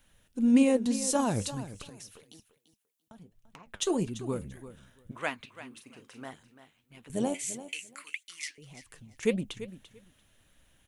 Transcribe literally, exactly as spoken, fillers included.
The mere desire to make a place for evil actuated Werner, granted he was the guilty man. Nevertheless, it could easily have contributed.